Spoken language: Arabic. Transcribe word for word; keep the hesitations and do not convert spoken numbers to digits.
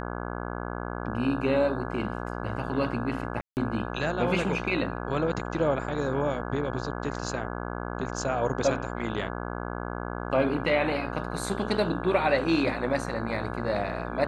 جيجا وتلت، ده هتاخد وقت كبير في التحميل دي. لا لا مفيش ولا مشكله ولا وقت كتير ولا حاجه، هو بيبقى بالظبط تلت ساعه تلت ساعه او ربع ساعه تحميل يعني. طيب انت يعني كانت قصته كده بتدور على ايه يعني مثلا يعني كده